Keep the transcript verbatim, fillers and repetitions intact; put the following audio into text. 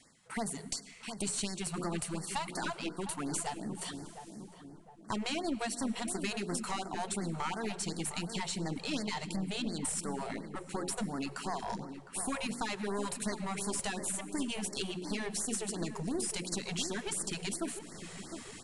present. These changes will go into effect on April twenty-seventh. A man in western Pennsylvania was caught altering lottery tickets and cashing them in at a convenience store, reports the Morning Call. forty-five-year-old Craig Marshall Stout simply used a pair of scissors and a glue stick to ensure his tickets were